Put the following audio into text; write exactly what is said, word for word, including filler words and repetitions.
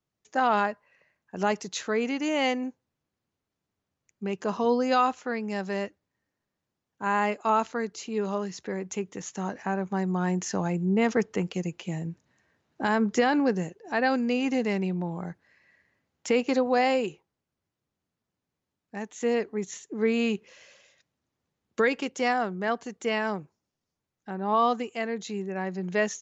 thought, I'd like to trade it in, make a holy offering of it. I offer it to you, Holy Spirit, take this thought out of my mind so I never think it again. I'm done with it. I don't need it anymore. Take it away. That's it. Re, re break it down, melt it down on all the energy that I've invested